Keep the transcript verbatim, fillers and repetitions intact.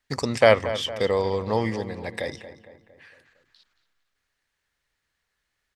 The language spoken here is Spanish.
encontrarlos, pero no viven en la calle.